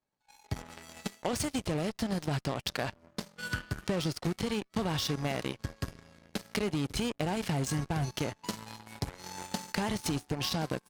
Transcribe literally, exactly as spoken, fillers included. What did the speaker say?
Osjetite leto na dva točka. Peugeot skuteri po vašoj meri. Krediti Raiffeisen banke. Car System Šabac.